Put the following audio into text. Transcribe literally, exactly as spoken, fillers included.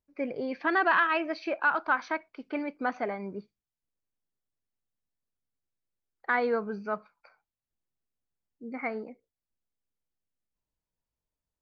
الايه، فانا بقى عايزه شيء اقطع شك كلمه مثلا دي. ايوه بالظبط. دي حقيقة.